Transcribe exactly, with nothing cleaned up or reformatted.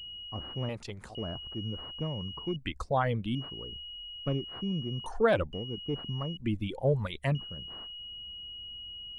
A slanting cleft in the stone could be climbed easily, but it seemed incredible that this might be the only entrance.